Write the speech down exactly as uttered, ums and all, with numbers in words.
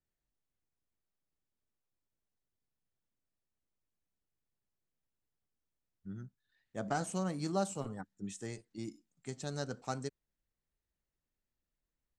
Hı hı. Ya ben sonra yıllar sonra yaptım işte, e, geçenlerde pandemi